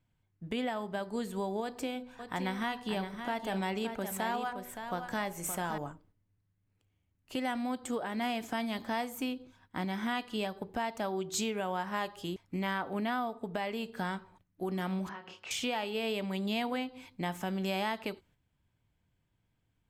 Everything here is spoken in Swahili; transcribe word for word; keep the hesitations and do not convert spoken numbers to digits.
bila ubaguzi wowote. Ana haki ya kupata malipo sawa kwa kazi sawa. Kila mtu anayefanya kazi ana haki ya kupata ujira wa haki na unaokubalika, unamhakikishia yeye mwenyewe na familia yake